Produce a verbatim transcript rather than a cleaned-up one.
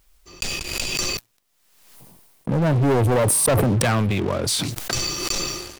And then here's where that second downbeat was.